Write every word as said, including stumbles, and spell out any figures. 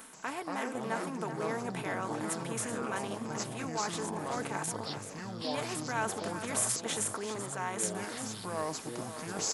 I had met with nothing but wearing apparel and some pieces of money and a few watches in the forecastle. He knit his brows with a fierce, suspicious gleam in his eyes.